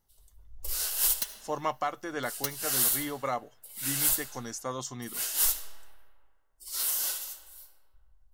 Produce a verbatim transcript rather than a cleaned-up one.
Forma parte de la cuenca del río Bravo, límite con Estados Unidos.